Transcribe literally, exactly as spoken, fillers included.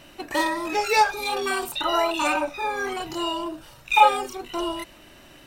Today, in my spoiler hole again, friends with me.